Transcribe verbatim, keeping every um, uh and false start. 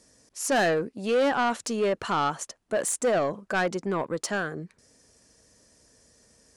So, year after year passed, but still Guy did not return.